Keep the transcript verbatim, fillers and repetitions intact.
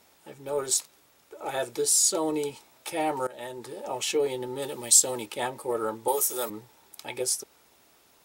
I've noticed I have this Sony camera, and I'll show you in a minute my Sony camcorder, and both of them, I guess the